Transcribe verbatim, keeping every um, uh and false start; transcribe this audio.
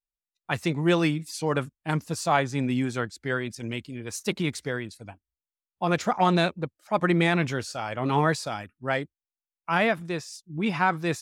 I think really sort of emphasizing the user experience and making it a sticky experience for them. On the tra- on the, the property manager side, on our side, right? I have this, we have this